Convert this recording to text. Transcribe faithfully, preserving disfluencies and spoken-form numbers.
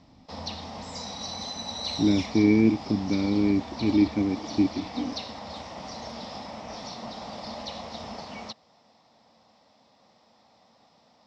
La sede del condado es Elizabeth City.